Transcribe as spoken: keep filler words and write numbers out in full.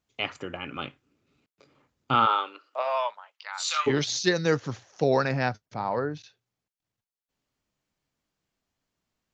after Dynamite. Um. Oh my god! So you're sitting there for four and a half hours.